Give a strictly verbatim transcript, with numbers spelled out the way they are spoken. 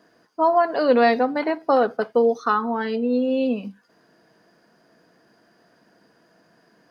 ก็วันอื่นไว้ก็ไม่ได้เปิดประตูค้างไว้นี่